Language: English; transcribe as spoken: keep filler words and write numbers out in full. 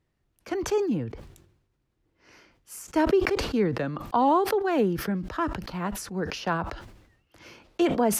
continued. Stubby could hear them all the way from Papa Cat's workshop. It was